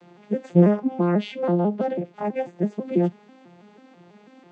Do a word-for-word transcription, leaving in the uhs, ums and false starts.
It's not marshmallow, but I guess this will be a